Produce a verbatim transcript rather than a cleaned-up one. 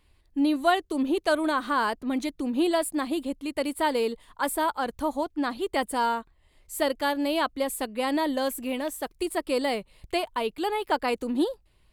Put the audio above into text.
निव्वळ तुम्ही तरुण आहात म्हणजे तुम्ही लस नाही घेतली तरी चालेल असा अर्थ होत नाही त्याचा. सरकारने आपल्या सगळ्यांना लस घेणं सक्तीचं केलंय ते ऐकलं नाही का काय तुम्ही?